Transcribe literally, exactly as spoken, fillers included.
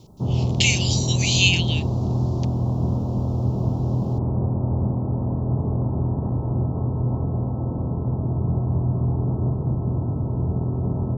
Ты охуела.